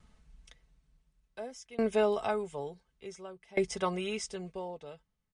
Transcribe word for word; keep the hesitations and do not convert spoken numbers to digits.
Erskineville Oval is located on the eastern border